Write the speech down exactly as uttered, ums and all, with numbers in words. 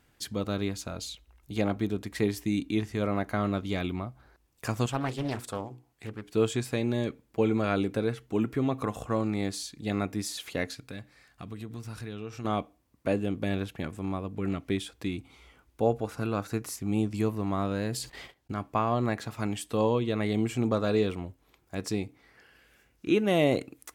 στην μπαταρία σας για να πείτε ότι ξέρεις τι, ήρθε η ώρα να κάνω ένα διάλειμμα. Καθώς άμα γίνει αυτό, οι επιπτώσεις θα είναι πολύ μεγαλύτερες, πολύ πιο μακροχρόνιες για να τις φτιάξετε. Από εκεί που θα χρειαζόσουν πέντε μέρες, μια εβδομάδα, μπορεί να πεις ότι πω πω θέλω αυτή τη στιγμή δύο εβδομάδες να πάω να εξαφανιστώ για να γεμίσουν οι μπαταρίες μου. Έτσι. Είναι,